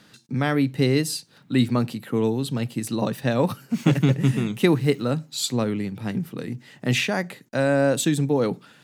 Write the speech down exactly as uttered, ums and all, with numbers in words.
Marry Piers, leave monkey claws, make his life hell. Kill Hitler, slowly and painfully. And shag uh, Susan Boyle,